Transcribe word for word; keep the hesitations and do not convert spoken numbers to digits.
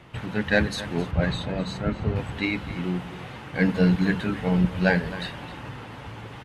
Through the telescope I saw a circle of deep blue and the little round planet.